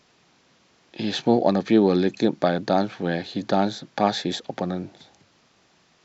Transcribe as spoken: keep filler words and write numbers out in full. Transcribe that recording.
his moves on the field were likened by a dance where he danced past his opponents